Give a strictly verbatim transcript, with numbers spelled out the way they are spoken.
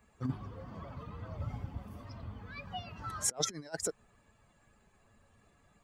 השיער שלי נראה קצת